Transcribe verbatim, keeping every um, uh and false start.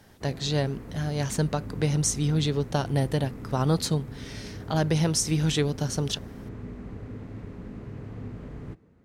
Takže já jsem pak během svýho života, ne teda k Vánocům, ale během svýho života jsem třeba